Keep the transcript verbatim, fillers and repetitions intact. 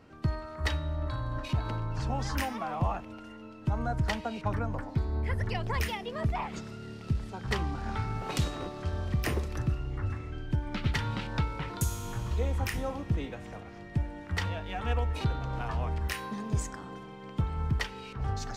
調子乗んなよ、おい。あんなやつ簡単にパクれんだぞ。和樹は関係ありません。ふざけんなよ。警察呼ぶって言い出すから。いや、やめろって言ってんだろな、おい。何ですか？